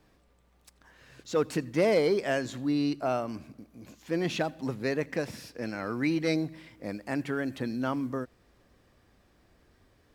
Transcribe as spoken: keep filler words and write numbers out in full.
So today, as we um, finish up Leviticus in our reading and enter into Numbers,